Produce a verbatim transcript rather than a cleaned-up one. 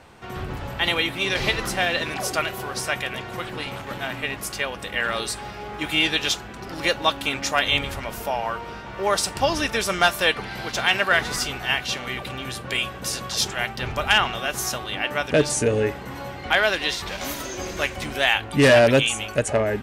Anyway, you can either hit its head and then stun it for a second, and quickly uh, hit its tail with the arrows. You can either just get lucky and try aiming from afar, or supposedly there's a method, which I never actually seen in action, where you can use bait to distract him, but I don't know, that's silly. I'd rather That's just, silly. I'd rather just, uh, like, do that. Yeah, that's, that's how I